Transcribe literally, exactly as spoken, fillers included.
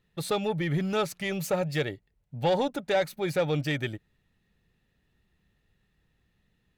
ଏ ବର୍ଷ ମୁଁ ବିଭିନ୍ନ ସ୍କିମ୍ ସାହାଯ୍ୟରେ ବହୁତ ଟ୍ୟାକ୍ସ ପଇସା ବଞ୍ଚେଇଦେଲି ।